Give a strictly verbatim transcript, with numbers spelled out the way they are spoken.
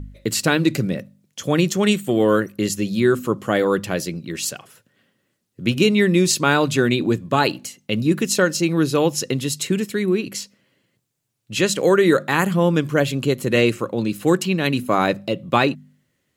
It's time to commit. twenty twenty-four is the year for prioritizing yourself. Begin your new smile journey with Byte, and you could start seeing results in just two to three weeks. Just order your at-home impression kit today for only fourteen ninety-five at Byte.